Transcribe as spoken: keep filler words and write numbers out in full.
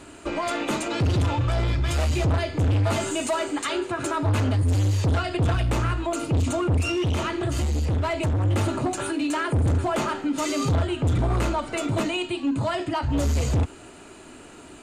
Wir wollten, wir wollten, wir wollten einfach mal woanders. Leute, Leute haben uns nicht wohl gefühlt, die andere sind, weil wir ohne zu koksen die Nase zu voll hatten von dem volligen Posen auf den proletigen Trollplatten und den